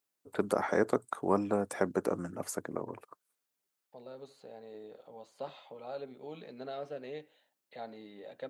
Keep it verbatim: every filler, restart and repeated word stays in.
تبدأ حياتك والّا تحب تأمِّن نَفْسك الأول؟ والله بُص، يعني هو الصح والعقل بيقول إن أنا مثلًا إيه، يعني أكمّل